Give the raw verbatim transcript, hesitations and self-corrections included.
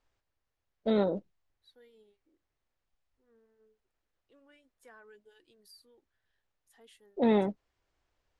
嗯所以嗯，因为家人的因素才选择。嗯